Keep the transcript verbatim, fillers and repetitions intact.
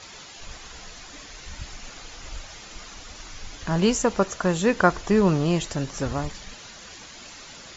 алиса подскажи как ты умеешь танцевать